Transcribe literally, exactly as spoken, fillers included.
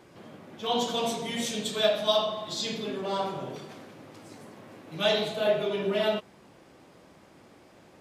John's contribution to our club is simply remarkable. He made his debut in round